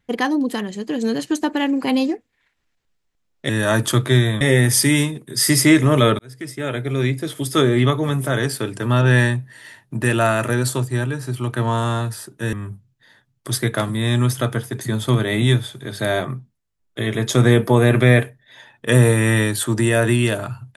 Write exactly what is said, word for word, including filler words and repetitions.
acercado mucho a nosotros. ¿No te has puesto a parar nunca en ello? Eh, ha hecho que... Eh, sí, sí, sí, no, la verdad es que sí, ahora que lo dices, justo iba a comentar eso, el tema de, de las redes sociales es lo que más, em, pues que cambie nuestra percepción sobre ellos. O sea, el hecho de poder ver eh, su día a día